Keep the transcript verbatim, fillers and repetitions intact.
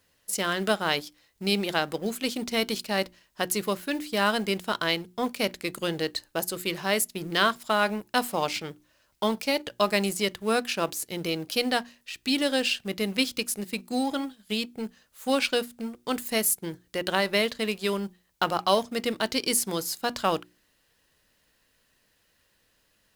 sozialen Bereich. Neben ihrer beruflichen Tätigkeit hat sie vor fünf Jahren den Verein Enquête gegründet, was so viel heißt wie Nachfragen, Erforschen. Enquête organisiert Workshops, in denen Kinder spielerisch mit den wichtigsten Figuren, Riten, Vorschriften und Festen der drei Weltreligionen, aber auch mit dem Atheismus vertraut